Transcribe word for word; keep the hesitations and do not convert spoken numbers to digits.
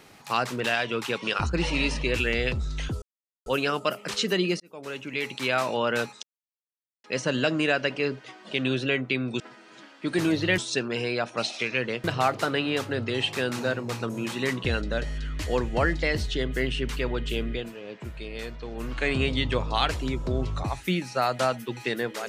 हाथ मिलाया, जो कि अपनी आखिरी सीरीज़ खेल रहे हैं, और यहाँ पर अच्छी तरीके से कॉन्ग्रेचुलेट किया। और ऐसा लग नहीं रहा था कि कि न्यूजीलैंड टीम, क्योंकि न्यूजीलैंड गुस्से में है या फ्रस्ट्रेटेड है, हारता नहीं है अपने देश के अंदर, मतलब न्यूजीलैंड के अंदर, और वर्ल्ड टेस्ट चैम्पियनशिप के वो चैम्पियन रह चुके हैं। तो उनका ये ये जो हार थी वो काफ़ी ज़्यादा दुख देने वाली